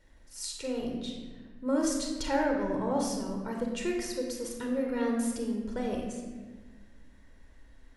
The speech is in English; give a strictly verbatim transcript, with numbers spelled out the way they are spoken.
Strange. Most terrible, also, are the tricks which this underground steam plays.